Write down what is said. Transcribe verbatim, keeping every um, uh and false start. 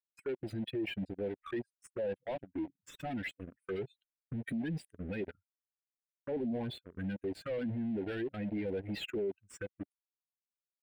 representations of what a priest's life ought to be astonished them at first, and convinced them later. All the more so in that they saw in him the very ideal that he strove to set before.